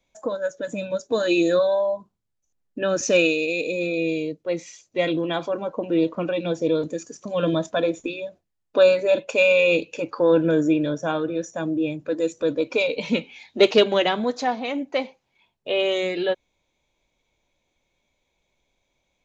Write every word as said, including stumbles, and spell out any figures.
cosas, pues hemos podido, no sé, eh, pues de alguna forma convivir con rinocerontes, que es como lo más parecido. Puede ser que, que con los dinosaurios también, pues después de que, de que muera mucha gente, eh, los